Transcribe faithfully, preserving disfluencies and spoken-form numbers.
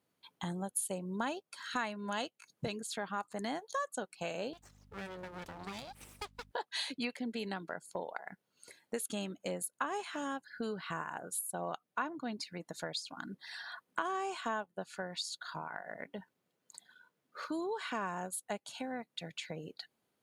And let's say Mike. Hi, Mike. Thanks for hopping in. That's okay. Running a little late. You can be number four. This game is I have, who has. So I'm going to read the first one. I have the first card. Who has a character trait